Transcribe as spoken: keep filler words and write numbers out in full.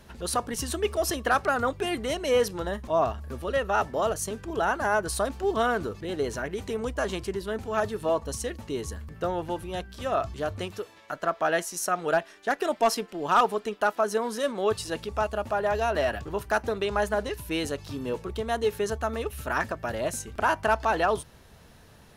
Eu só preciso me concentrar pra não perder mesmo, né? Ó, eu vou levar a bola sem pular nada, só empurrando. Beleza, ali tem muita gente, eles vão empurrar de volta, certeza. Então eu vou vir aqui, ó, já tento atrapalhar esse samurai. Já que eu não posso empurrar, eu vou tentar fazer uns emotes aqui pra atrapalhar a galera. Eu vou ficar também mais na defesa aqui, meu, porque minha defesa tá meio fraca, parece. Pra atrapalhar os...